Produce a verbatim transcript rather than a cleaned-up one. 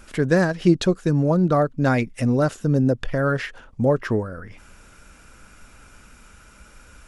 After that, he took them one dark night and left them in the parish mortuary.